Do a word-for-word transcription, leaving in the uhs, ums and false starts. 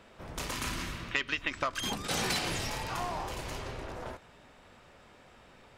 Okay, bleeding top.